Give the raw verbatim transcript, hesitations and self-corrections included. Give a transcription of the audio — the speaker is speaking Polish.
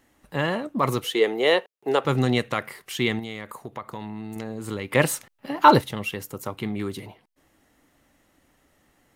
E, bardzo przyjemnie. Na pewno nie tak przyjemnie jak chłopakom z Lakers, ale wciąż jest to całkiem miły dzień.